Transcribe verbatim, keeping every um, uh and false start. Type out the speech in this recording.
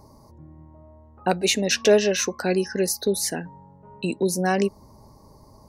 abyśmy szczerze szukali Chrystusa i uznali